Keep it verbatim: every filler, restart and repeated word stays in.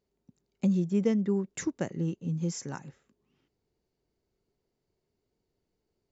And he didn't do too badly in his life.